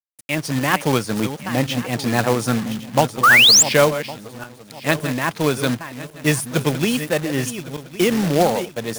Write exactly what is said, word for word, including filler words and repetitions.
Antinatalism, we've mentioned antinatalism multiple times on the show. Antinatalism is the belief that it is immoral, that it is